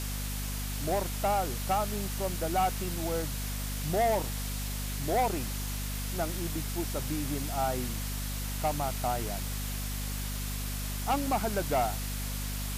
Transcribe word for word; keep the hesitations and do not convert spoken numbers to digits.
Mortal, coming from the Latin word mors, moris, nang ibig po sabihin ay kamatayan. Ang mahalaga,